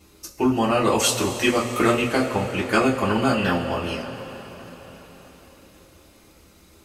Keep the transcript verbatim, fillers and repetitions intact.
Pulmonar obstructiva crónica complicada con una neumonía.